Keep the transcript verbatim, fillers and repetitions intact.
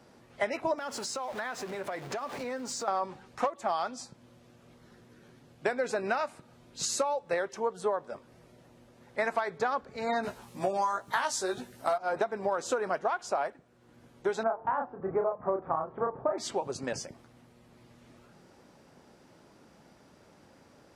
And equal amounts of salt and acid mean if I dump in some protons, then there's enough salt there to absorb them. And if I dump in more acid, uh, dump in more sodium hydroxide, there's enough acid to give up protons to replace what was missing.